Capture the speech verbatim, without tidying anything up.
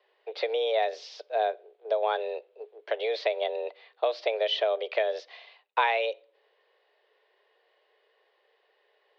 to me as uh, the one producing and hosting the show, because I